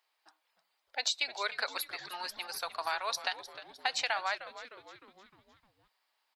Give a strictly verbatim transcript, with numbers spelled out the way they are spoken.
Почти горько усмехнулась невысокого роста, очаровательная.